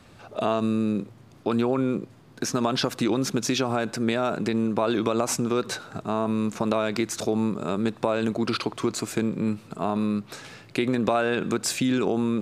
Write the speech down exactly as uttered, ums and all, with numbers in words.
Ähm, Union ist eine Mannschaft, die uns mit Sicherheit mehr den Ball überlassen wird. Ähm, von daher geht es darum, mit Ball eine gute Struktur zu finden. Ähm, gegen den Ball wird es viel um